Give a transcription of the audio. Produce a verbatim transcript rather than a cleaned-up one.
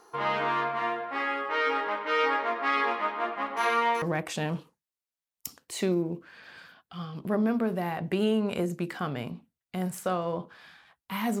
Direction to um, remember that being is becoming. And so as